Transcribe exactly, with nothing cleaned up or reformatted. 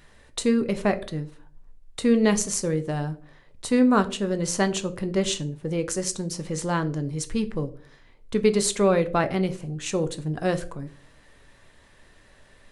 Too effective, too necessary there, too much of an essential condition for the existence of his land and his people, to be destroyed by anything short of an earthquake.